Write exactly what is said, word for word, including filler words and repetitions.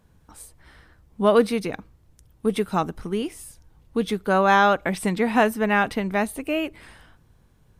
What would you do? Would you call the police? Would you go out or send your husband out to investigate?